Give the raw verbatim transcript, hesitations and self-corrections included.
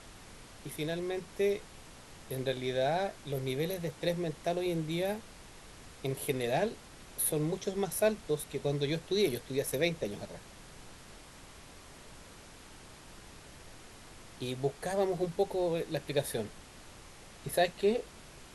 Y finalmente, en realidad, los niveles de estrés mental hoy en día, en general, son muchos más altos que cuando yo estudié. Yo estudié hace veinte años atrás. Y buscábamos un poco la explicación. ¿Y sabes qué?